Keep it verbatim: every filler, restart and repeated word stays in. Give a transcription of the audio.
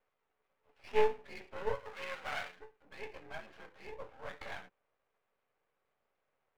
Few people realize the immensity of Wiccan.